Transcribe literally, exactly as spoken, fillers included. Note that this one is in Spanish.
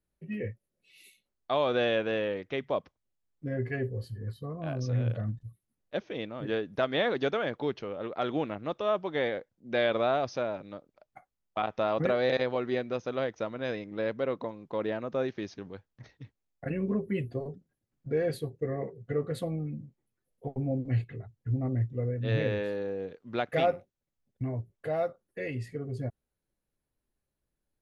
diez Oh, de, de K-pop. del K-pop, sí, eso Ah, me ese encanta. es fino. Sí. Yo también, yo también escucho al- algunas, no todas porque de verdad, o sea, no, hasta otra Oye, vez volviendo a hacer los exámenes de inglés, pero con coreano está difícil, pues. hay un grupito de esos, pero creo que son como mezcla, es una mezcla de mujeres. Eh, Blackpink. Cat, no, Cat Ace, creo que se llama.